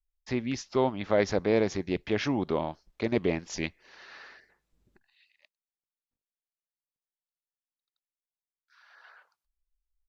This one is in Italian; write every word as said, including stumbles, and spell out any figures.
Se hai visto, mi fai sapere se ti è piaciuto. Che ne pensi?